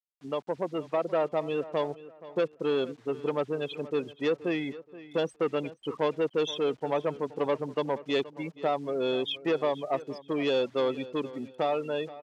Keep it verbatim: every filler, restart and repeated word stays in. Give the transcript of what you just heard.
No, pochodzę z Warda, a tam są siostry ze Zgromadzenia Świętej Elżbiety i często do nich przychodzę, też pomagam, prowadzę dom opieki, tam śpiewam, asystuję do liturgii mszalnej,